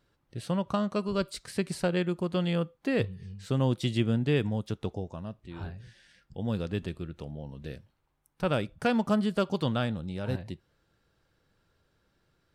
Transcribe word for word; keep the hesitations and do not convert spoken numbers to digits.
でその感覚が蓄積されることによって、うん、そのうち自分でもうちょっとこうかなっていう思いが出てくると思うので、ただ一回も感じたことないのにやれって、はい、